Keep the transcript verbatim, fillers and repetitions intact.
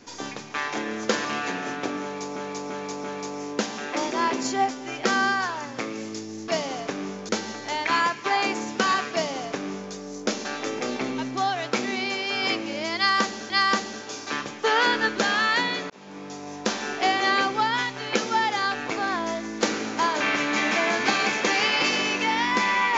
And I check the odds bed, and I place my bet. I pour a drink, and I knock for the blind, and I wonder what I'll find. I'm in Las Vegas.